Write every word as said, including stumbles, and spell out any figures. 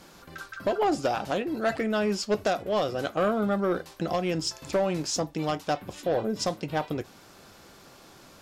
What was that? I didn't recognize what that was. I don't remember an audience throwing something like that before. Did something happen to...